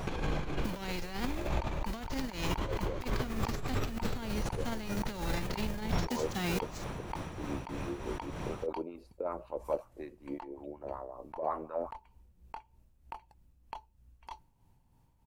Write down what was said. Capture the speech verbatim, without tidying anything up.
By then, Badelite had become the second highest selling doll in the United States. Il protagonista fa parte di una banda